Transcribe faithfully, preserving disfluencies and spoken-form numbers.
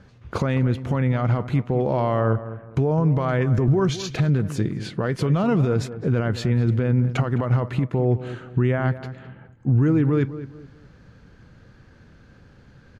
claim is pointing out how people are blown by the worst tendencies, right? So none of this that I've seen has been talking about how people react really, really